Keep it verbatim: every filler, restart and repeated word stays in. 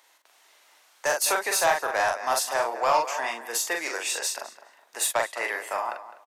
That circus acrobat must have a well-trained vestibular system, the spectator thought.